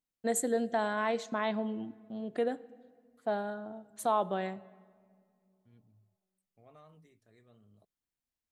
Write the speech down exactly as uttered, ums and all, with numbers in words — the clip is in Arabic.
الناس اللي انت عايش معاهم وكده، فصعبة يعني. م- م. هو انا عندي تقريبا